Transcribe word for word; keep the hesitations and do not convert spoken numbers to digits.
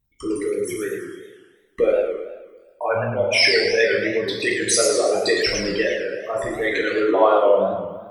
for the three. But I'm not sure they're going to want to dig themselves out of a ditch when they get there. I think they're going to rely on